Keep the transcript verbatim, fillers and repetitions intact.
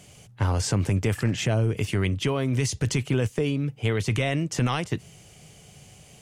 Our Something Different show. If you're enjoying this particular theme, hear it again tonight at